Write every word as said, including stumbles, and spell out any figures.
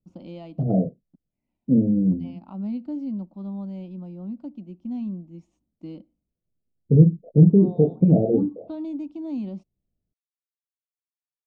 そう エーアイ とかはい。うもね、ん。アメリカ人の子供で今読み書きできないんですって。え、本当にそもう、いや、こにあるん本ですか？当にできないらしい。